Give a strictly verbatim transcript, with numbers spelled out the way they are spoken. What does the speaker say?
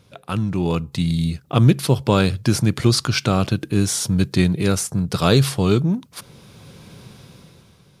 Andor, die am Mittwoch bei Disney Plus gestartet ist mit den ersten drei Folgen.